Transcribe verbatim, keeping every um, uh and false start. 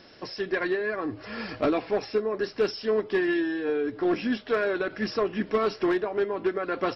C'est derrière. Alors forcément des stations qui, euh, qui ont juste euh, la puissance du poste ont énormément de mal à passer.